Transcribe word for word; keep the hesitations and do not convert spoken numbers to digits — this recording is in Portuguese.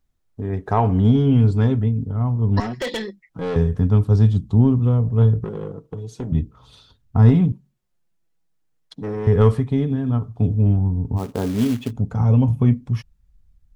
é, calminhos, né? Bem calmos, mas é, tentando fazer de tudo para receber. Aí é, eu fiquei, né, na- com, com a galinha, tipo, caramba, foi puxado.